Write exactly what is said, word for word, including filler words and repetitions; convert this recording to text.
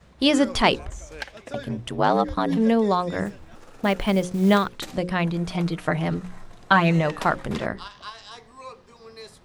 He is a type. I can dwell upon him no longer. My pen is not the kind intended for him. I am no carpenter.